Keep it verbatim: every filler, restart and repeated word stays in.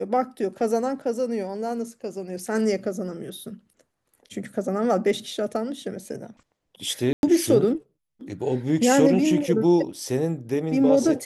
Bak diyor, kazanan kazanıyor. Onlar nasıl kazanıyor? Sen niye kazanamıyorsun? Çünkü kazanan var. Beş kişi atanmış ya mesela. İşte Bu bir şu sorun. e, o büyük Yani sorun çünkü bilmiyorum. bu senin Bir demin moda bahsettiğin